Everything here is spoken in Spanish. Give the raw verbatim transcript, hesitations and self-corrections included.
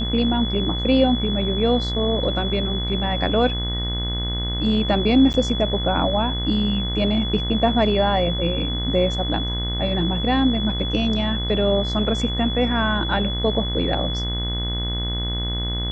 clima, un clima frío, un clima lluvioso o también un clima de calor. Y también necesita poca agua y tienes distintas variedades de, de esa planta. Hay unas más grandes, más pequeñas, pero son resistentes a, a los pocos cuidados.